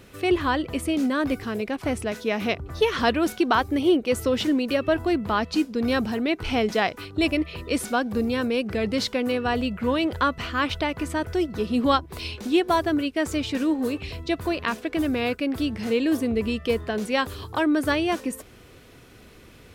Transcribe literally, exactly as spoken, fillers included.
फिलहाल इसे ना दिखाने का फैसला किया है। ये हर रोज की बात नहीं कि सोशल मीडिया पर कोई बातचीत दुनिया भर में फैल जाए, लेकिन इस वक्त दुनिया में गर्दिश करने वाली ग्रोइंग अप हैशटैग के साथ तो यही हुआ। ये बात अमेरिका से शुरू हुई जब कोई अफ्रीकन अमेरिकन की घरेलू जिंदगी के तंजिया और मज़ाहिया किस्से